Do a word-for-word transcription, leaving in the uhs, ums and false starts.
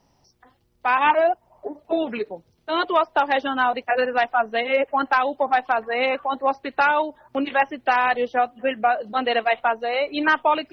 para o público. Tanto o Hospital Regional de Cajazeiras vai fazer, quanto a U P A vai fazer, quanto o Hospital Universitário J. Bandeira vai fazer, e na Policlínica